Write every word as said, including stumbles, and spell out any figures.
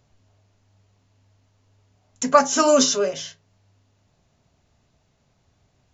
ты подслушиваешь